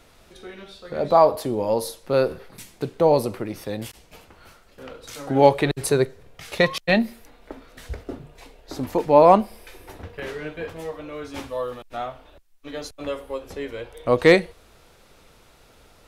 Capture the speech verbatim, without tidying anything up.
Between us, I guess. About two walls, but the doors are pretty thin. Yeah, walking into the kitchen, some football on. Okay, we're in a bit more of a noisy environment now. I'm going to stand over by the T V. Okay.